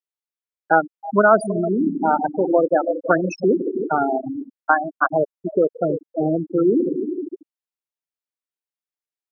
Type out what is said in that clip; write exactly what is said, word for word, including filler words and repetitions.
Um, when I was young, uh, I thought a lot about friendship. Um, I, I had a particular friend, Andrew.